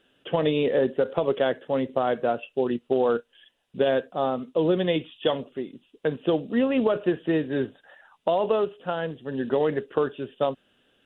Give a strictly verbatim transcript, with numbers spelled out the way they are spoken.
twenty. It's a Public Act twenty-five dash forty-four that um, eliminates junk fees. And so really what this is is all those times when you're going to purchase something